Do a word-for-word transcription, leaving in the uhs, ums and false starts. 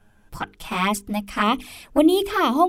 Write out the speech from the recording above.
พอดแคสต์นะคะวันนี้ค่ะห้อง